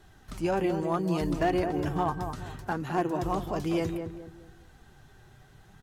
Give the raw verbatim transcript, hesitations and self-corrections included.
دیار وانین بر اونها ام هر وها خودین